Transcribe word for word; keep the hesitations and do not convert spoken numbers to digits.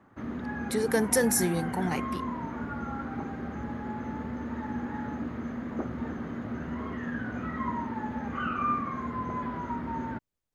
就是跟正职员工来比。